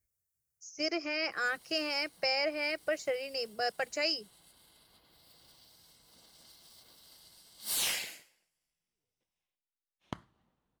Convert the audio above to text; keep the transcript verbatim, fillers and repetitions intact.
सिर है, आंखें हैं, पैर है पर शरीर नहीं। ब- परछाई।